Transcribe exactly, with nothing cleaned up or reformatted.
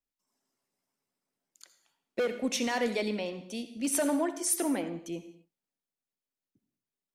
Per cucinare gli alimenti vi sono molti strumenti.